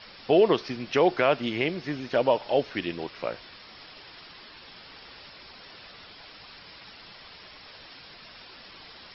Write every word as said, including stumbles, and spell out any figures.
Bonus, diesen Joker, die heben sie sich aber auch auf für den Notfall.